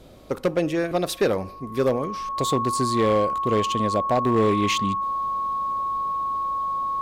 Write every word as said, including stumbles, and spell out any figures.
To kto będzie Pana wspierał? Wiadomo już? To są decyzje, które jeszcze nie zapadły. Jeśli